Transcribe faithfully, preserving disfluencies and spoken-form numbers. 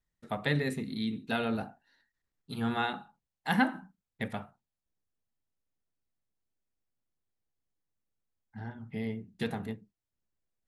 papeles y, y bla, bla, bla. Y mi mamá, ajá, epa. Ah, ok, yo también.